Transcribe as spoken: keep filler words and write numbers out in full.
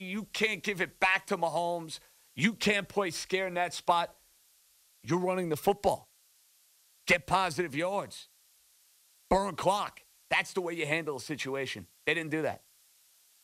you can't give it back to Mahomes. You can't play scare in that spot. You're running the football. Get positive yards. Burn clock. That's the way you handle a situation. They didn't do that.